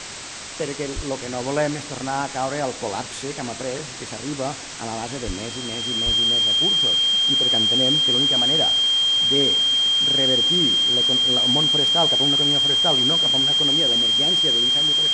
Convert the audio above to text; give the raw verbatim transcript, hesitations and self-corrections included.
perquè el que no volem és tornar a caure al col·lapse que hem après, que s'arriba a la base de més i més i més i més recursos, i perquè entenem que l'única manera de revertir el món forestal cap a una economia forestal i no cap a una economia d'emergència de l'incendi forestal